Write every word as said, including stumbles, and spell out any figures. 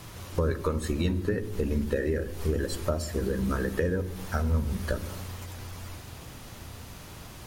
Por consiguiente, el interior y el espacio del maletero han aumentado.